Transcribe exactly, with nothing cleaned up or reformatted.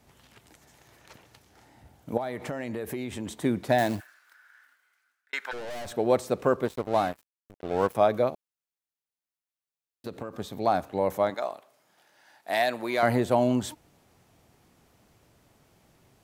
While you're turning to Ephesians two ten, people will ask, well, what's the purpose of life? Glorify God. The purpose of life, glorify God. And we are His own.